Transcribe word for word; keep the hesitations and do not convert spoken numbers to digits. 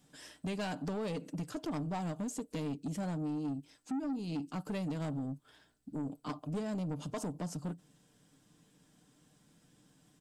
내가 너의 내 카톡 안 봐라고 했을 때 이 사람이 분명히 아 그래 내가 뭐 뭐 아 미안해 뭐 바빠서 못 봤어 그렇게